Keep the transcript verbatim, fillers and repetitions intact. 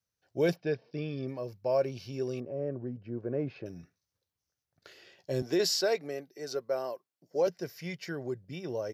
with the theme of body healing and rejuvenation. And this segment is about what the future would be like